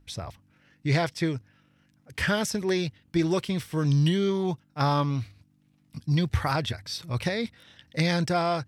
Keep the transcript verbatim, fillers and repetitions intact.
yourself. You have to constantly be looking for new, um, new projects. Okay. And, uh,